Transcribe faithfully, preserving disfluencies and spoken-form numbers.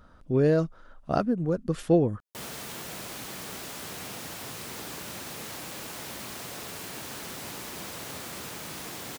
Well, I've been wet before.